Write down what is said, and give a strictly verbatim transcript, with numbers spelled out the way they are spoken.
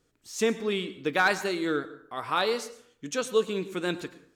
simply the guys that you're are highest, you're just looking for them to